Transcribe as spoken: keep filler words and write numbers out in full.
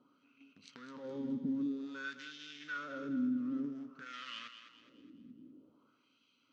صراط الذين أنعمت